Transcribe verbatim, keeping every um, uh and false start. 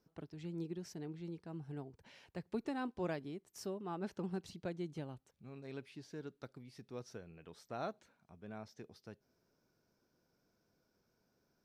protože nikdo se nemůže nikam hnout. Tak pojďte nám poradit, co máme v tomhle případě dělat. No nejlepší se do takové situace nedostat, aby nás ty ostatní